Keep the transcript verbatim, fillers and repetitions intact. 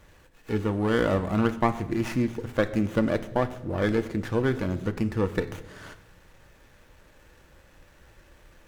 is aware of unresponsive issues affecting some Xbox wireless controllers and is looking to a fix.